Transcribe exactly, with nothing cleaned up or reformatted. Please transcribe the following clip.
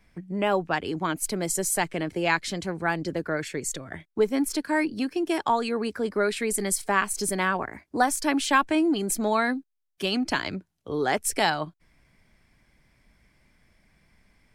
Nobody wants to miss a second of the action to run to the grocery store. With Instacart, you can get all your weekly groceries in as fast as an hour. Less time shopping means more game time. Let's go.